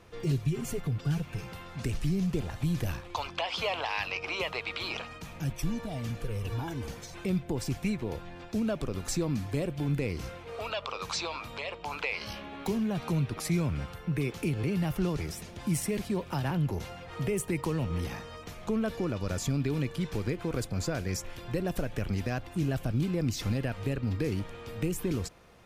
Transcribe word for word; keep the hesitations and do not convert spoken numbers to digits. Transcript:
El bien se comparte, defiende la vida, contagia la alegría de vivir, ayuda entre hermanos. En positivo, una producción Verbum Dei. Una producción Verbum Dei. Con la conducción de Elena Flores y Sergio Arango, desde Colombia. Con la colaboración de un equipo de corresponsales de la Fraternidad y la Familia Misionera Verbum Dei desde los